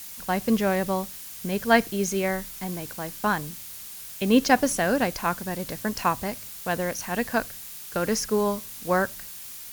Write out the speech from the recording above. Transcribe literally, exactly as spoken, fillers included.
make life enjoyable, make life easier, and make life fun. In each episode, I talk about a different topic, whether it's how to cook, go to school, work,